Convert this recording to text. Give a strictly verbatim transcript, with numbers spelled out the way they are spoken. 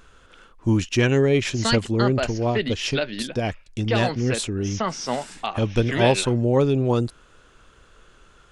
whose generations have learned to walk a ship's deck in that nursery, have been also more than once